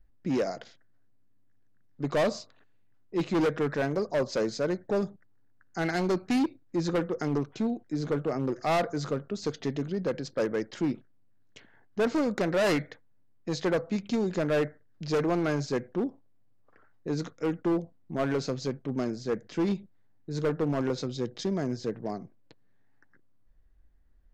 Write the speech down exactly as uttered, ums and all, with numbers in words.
P R, because equilateral triangle all sides are equal, and angle P is equal to angle Q is equal to angle R is equal to sixty degree, that is pi by three. Therefore you can write, instead of P Q you can write Z one minus Z two is equal to modulus of Z two minus Z three is equal to modulus of Z three minus Z one.